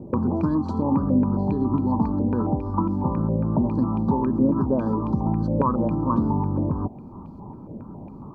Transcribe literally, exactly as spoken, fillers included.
or to transform it into the city He wants it to be. And I think what we're doing today is part of that plan.